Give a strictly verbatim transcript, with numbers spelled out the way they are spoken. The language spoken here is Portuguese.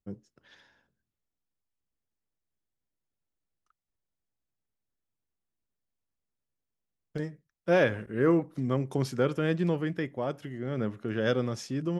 Sim. É, eu não considero também a de noventa e quatro que ganhou, né? Porque eu já era nascido,